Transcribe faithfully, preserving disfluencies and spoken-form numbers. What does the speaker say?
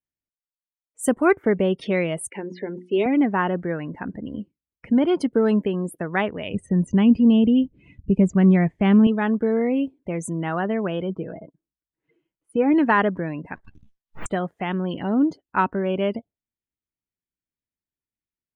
Support for Bay Curious comes from Sierra Nevada Brewing Company, committed to brewing things the right way since nineteen eighty, because when you're a family-run brewery, there's no other way to do it. Sierra Nevada Brewing Company, still family-owned, operated,